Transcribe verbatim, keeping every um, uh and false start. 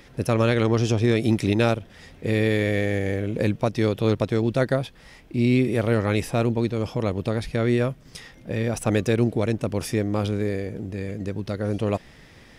De tal manera que lo que hemos hecho ha sido inclinar eh, el, el patio, todo el patio de butacas y reorganizar un poquito mejor las butacas que había, eh, hasta meter un cuarenta por cien más de, de, de butacas dentro de la...